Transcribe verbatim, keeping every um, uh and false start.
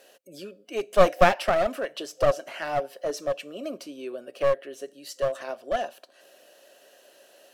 you it like that triumvirate just doesn't have as much meaning to you in the characters that you still have left.